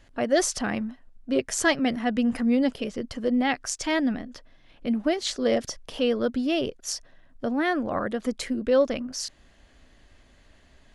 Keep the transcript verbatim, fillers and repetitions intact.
By this time, the excitement had been communicated to the next tenement, in which lived Caleb Yates, the landlord of the two buildings.